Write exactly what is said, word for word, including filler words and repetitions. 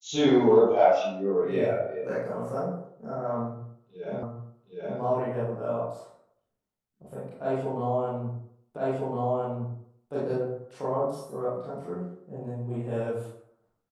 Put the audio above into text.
Sue or Apache or yeah, yeah. that kind of thing. Um, yeah, yeah. Māori have about, I think, eight or nine, eight or nine bigger tribes throughout the country, and then we have